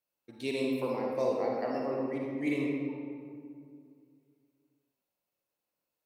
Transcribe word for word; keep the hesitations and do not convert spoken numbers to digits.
getting for my boat. I, I remember read, reading